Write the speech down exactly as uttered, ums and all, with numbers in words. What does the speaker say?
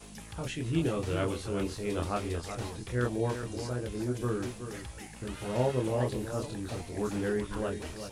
How should he know that I was so insane a hobbyist as to care more for the sight of a new bird than for all the laws and customs of ordinary politeness?